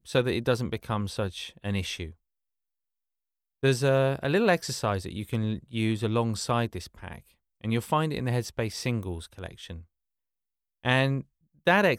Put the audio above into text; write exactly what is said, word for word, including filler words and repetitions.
so that it doesn't become such an issue. There's a, a little exercise that you can use alongside this pack, and you'll find it in the Headspace Singles collection. And that exercise